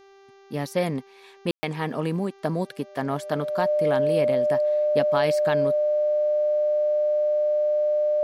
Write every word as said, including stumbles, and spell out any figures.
ja sen, miten hän oli muitta mutkitta nostanut kattilan liedeltä ja paiskannut